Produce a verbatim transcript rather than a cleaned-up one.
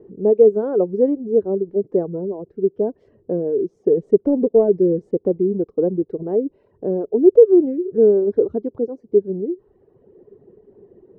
magasin, alors vous allez me dire hein, le bon terme, hein, alors en tous les cas, euh, cet endroit de cette abbaye Notre-Dame de Tournaille, euh, on était venu, le Radio Présence était venu,